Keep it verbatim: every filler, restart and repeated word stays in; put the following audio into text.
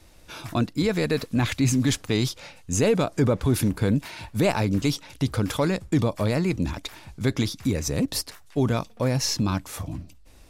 Und ihr werdet nach diesem Gespräch selber überprüfen können, wer eigentlich die Kontrolle über euer Leben hat. Wirklich ihr selbst oder euer Smartphone?